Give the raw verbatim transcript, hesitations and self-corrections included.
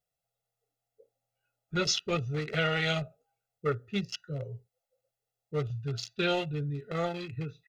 This was the area where Pisco was distilled in the early history